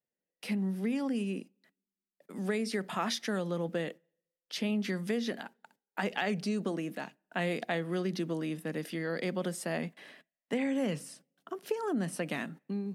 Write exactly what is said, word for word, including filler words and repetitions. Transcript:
can really raise your posture a little bit, change your vision. I, I do believe that. I, I really do believe that if you're able to say, there it is, I'm feeling this again. Mm.